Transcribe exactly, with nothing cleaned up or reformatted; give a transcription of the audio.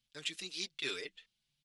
Don't you think he'd do it?